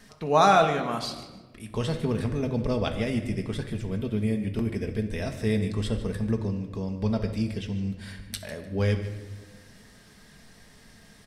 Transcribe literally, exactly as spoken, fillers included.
actual y demás. Y cosas que, por ejemplo, le ha comprado Variety, de cosas que en su momento tenía en YouTube y que de repente hacen, y cosas, por ejemplo, con, con Bon Appetit, que es un eh, web